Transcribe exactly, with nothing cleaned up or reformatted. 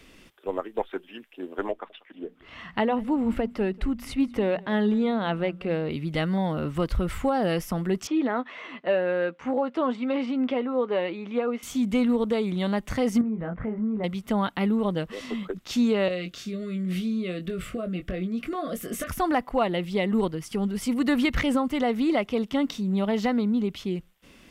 que l'on arrive dans cette ville qui est vraiment particulière. Alors vous, vous faites tout de suite un lien avec, euh, évidemment, votre foi, semble-t-il. Hein. Euh, pour autant, j'imagine qu'à Lourdes, il y a aussi des Lourdais, il y en a treize mille, hein, treize mille habitants à Lourdes qui, euh, qui ont une vie de foi, mais pas uniquement. Ça, ça ressemble à quoi, la vie à Lourdes, si, on, si vous deviez présenter la ville à quelqu'un qui n'y aurait jamais mis les pieds?